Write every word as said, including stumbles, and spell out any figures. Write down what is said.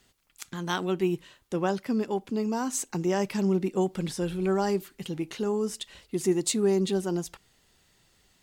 And that will be the welcome opening Mass, and the icon will be opened, so it will arrive, it'll be closed. You'll see the two angels, and as